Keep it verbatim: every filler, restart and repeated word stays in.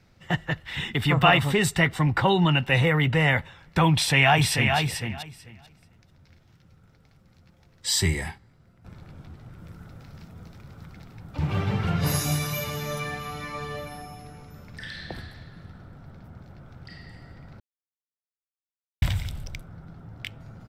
If you buy Fizztech from Coleman at the Hairy Bear, don't say I say I say. See ya.